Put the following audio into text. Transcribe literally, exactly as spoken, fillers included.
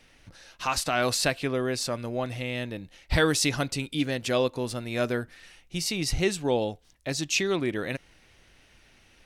hostile secularists on the one hand and heresy-hunting evangelicals on the other. He sees his role as a cheerleader and